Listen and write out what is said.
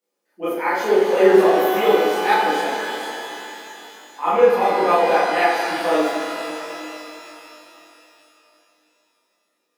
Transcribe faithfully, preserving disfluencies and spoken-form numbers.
with actual players on the field and snap percentages. I'm going to talk about that next because